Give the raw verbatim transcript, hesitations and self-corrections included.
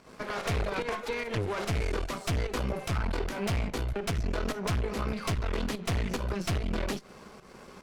Representando el barrio, mami, J veintitrés, yo pensé y me avisé.